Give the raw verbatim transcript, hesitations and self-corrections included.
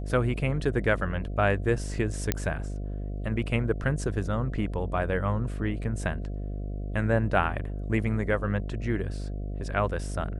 So he came to the government by this his success, and became the prince of his own people by their own free consent, and then died, leaving the government to Judas, his eldest son.